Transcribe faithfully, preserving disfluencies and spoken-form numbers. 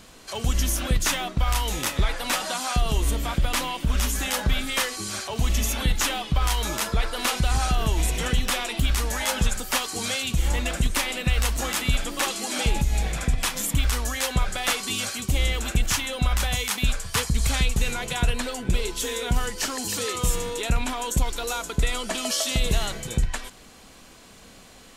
Or would you switch up on me like them other hoes? If I fell off, would you still be here? Or would you switch up on me like them other hoes? Girl, you gotta keep it real just to fuck with me. And if you can't, it ain't no point to even fuck with me. Just keep it real, my baby. If you can, we can chill, my baby. If you can't, then I got a new bitch. Isn't her true fix? Yeah, them hoes talk a lot, but they don't do shit. Nothing.